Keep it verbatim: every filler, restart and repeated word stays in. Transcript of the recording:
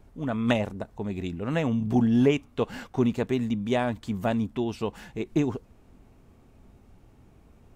una merda come Grillo, non è un bulletto con i capelli bianchi, vanitoso e, e